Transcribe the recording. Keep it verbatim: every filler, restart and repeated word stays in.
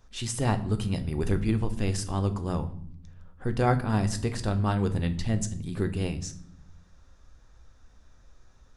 She sat looking at me with her beautiful face all aglow, her dark eyes fixed on mine with an intense and eager gaze.